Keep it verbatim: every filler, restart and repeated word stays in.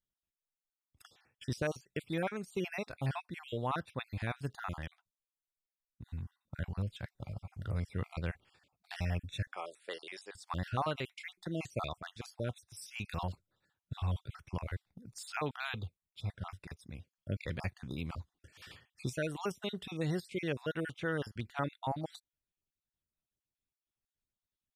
She says, if you haven't seen it, I hope you will watch when you have the time. Hmm, I will check that out. I'm going through another ad Chekhov phase. It's my holiday treat to myself. I just watched The Seagull. Oh, good Lord. It's so good. Chekhov gets me. Okay, back to the email. She says, listening to the history of literature has become almost